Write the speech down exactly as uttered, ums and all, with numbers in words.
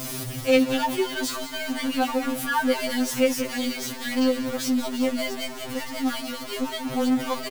El Palacio de los Condes de Villahermosa de Velázquez será el escenario del próximo viernes veintitrés de mayo de un encuentro